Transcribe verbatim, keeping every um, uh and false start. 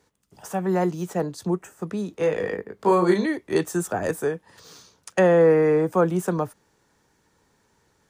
Og så vil jeg lige tage en smut forbi øh, på en ny øh, tidsrejse, øh, for ligesom at